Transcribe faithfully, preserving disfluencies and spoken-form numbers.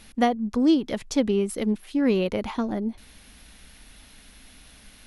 That bleat of Tibby's infuriated Helen.